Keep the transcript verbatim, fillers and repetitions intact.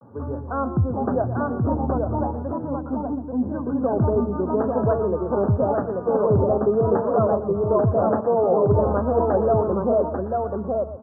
I'm serious, I'm serious, like the truth could be injured. We don't baby, the dance away in the contact. Let me in the flow, like the dog got four. Hold on my head below them heads, below them heads.